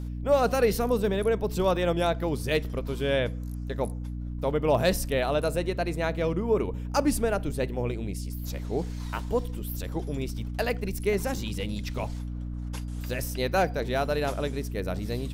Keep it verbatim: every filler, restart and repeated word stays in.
No a tady samozřejmě nebudeme potřebovat jenom nějakou zeď, protože jako to by bylo hezké, ale ta zeď je tady z nějakého důvodu, aby jsme na tu zeď mohli umístit střechu a pod tu střechu umístit elektrické zařízeníčko. Přesně tak, takže já tady dám elektrické zařízeníčko.